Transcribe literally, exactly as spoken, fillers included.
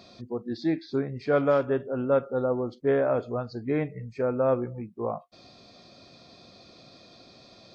forty-six. So inshallah that Allah Ta'ala will spare us once again. Inshallah we make dua.